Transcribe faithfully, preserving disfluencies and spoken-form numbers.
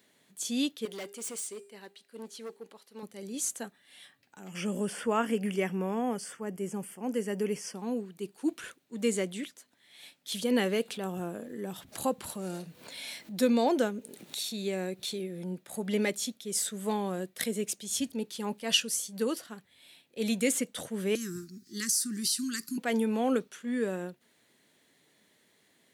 qui est de la T C C, thérapie cognitivo-comportementaliste. Alors, je reçois régulièrement soit des enfants, des adolescents ou des couples ou des adultes qui viennent avec leur, leur propre euh, demande, qui, euh, qui est une problématique qui est souvent euh, très explicite, mais qui en cache aussi d'autres. Et l'idée, c'est de trouver euh, la solution, l'accompagnement le plus, euh,